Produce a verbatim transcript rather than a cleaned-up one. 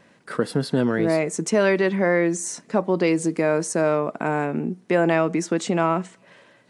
Christmas memories. Right. So Taylor did hers a couple days ago. So um, Bailey and I will be switching off